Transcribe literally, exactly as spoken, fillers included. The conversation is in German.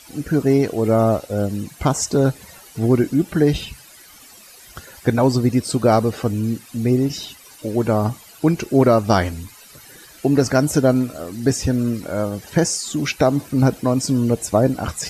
Püree oder ähm, Paste wurde üblich, genauso wie die Zugabe von Milch oder und oder Wein. Um das Ganze dann ein bisschen äh, festzustampfen, hat neunzehnhundertzweiundachtzig